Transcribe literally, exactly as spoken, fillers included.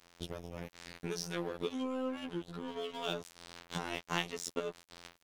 And this is their work with Hi, I just spoke